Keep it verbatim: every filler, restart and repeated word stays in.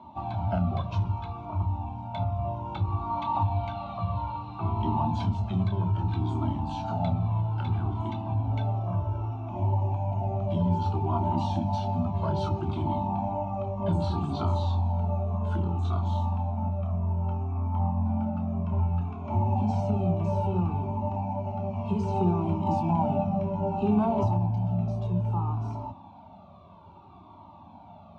and watching. He wants his people and his land strong and healthy. He is the one who sits in the place of beginning and sees us, feels us. His seeing is feeling. His feeling is knowing. He knows when